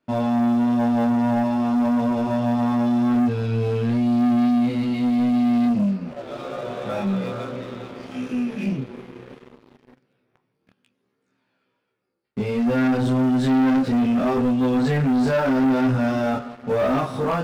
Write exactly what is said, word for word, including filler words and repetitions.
إذا زلزلت الأرض زلزالها وأخرج